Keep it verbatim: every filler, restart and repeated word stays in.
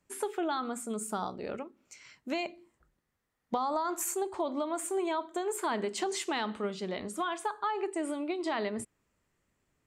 sıfırlanmasını sağlıyorum. Ve bağlantısını, kodlamasını yaptığınız halde çalışmayan projeleriniz varsa Aygıt Yazılım güncellemesi